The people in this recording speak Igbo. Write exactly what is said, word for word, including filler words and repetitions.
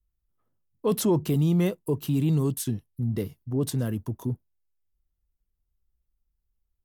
Otu oke n'ime oke iri na otu nde bụ otu narị puku.